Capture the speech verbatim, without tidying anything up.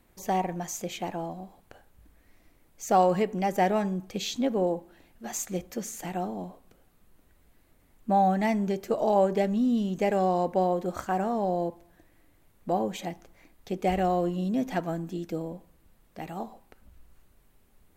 سرمست شراب. صاحب نظران تشنه و وصل تو سراب. مانند تو آدمی در آباد و خراب، باشد که در آیینه توان دید و در آب.